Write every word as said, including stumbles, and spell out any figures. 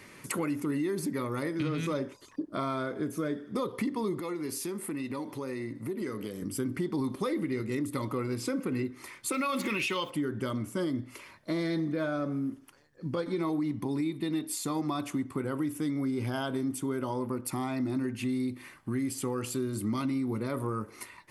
twenty-three years ago, right? Mm-hmm. It was like, uh, it's like, look, people who go to the symphony don't play video games, and people who play video games don't go to the symphony. So no one's going to show up to your dumb thing. And, um, but, you know, we believed in it so much. We put everything we had into it, all of our time, energy, resources, money, whatever.